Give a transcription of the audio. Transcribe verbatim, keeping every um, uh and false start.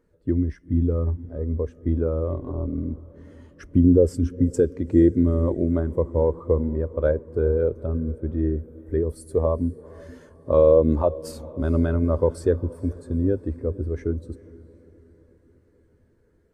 Junge Spieler, Eigenbauspieler ähm, spielen lassen, Spielzeit gegeben, äh, um einfach auch äh, mehr Breite dann für die Playoffs zu haben. Ähm, hat meiner Meinung nach auch sehr gut funktioniert. Ich glaube, es war schön zu